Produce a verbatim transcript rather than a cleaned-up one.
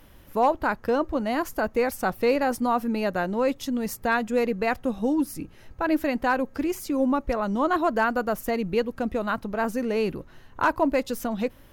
volta a campo nesta terça-feira às nove e meia da noite no estádio Heriberto Ruzzi para enfrentar o Criciúma pela nona rodada da Série B do Campeonato Brasileiro. A competição